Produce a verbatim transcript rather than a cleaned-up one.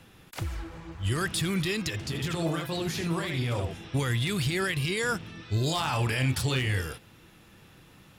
You're tuned in to Digital Revolution Radio, where you hear it here loud and clear.